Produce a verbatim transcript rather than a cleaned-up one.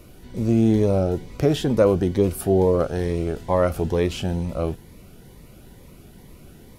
The uh, patient that would be good for a R F ablation of